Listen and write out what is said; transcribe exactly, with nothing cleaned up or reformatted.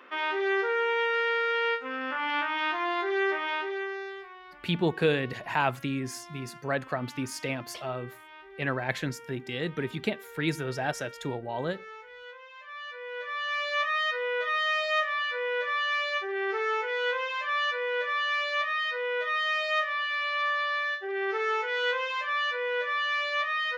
People could have these these breadcrumbs, these stamps of interactions that they did, but if you can't freeze those assets to a wallet,